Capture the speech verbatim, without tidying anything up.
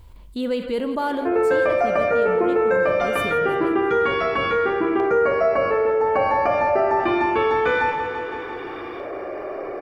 இவை பெரும்பாலும் சீன திபெத்திய மொழி குடும்பத்தை சேர்ந்தவை.